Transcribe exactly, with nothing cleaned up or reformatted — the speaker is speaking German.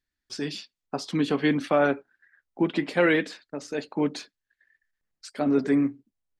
Ich, hast du mich auf jeden Fall gut gecarried. Das ist echt gut, das ganze Ding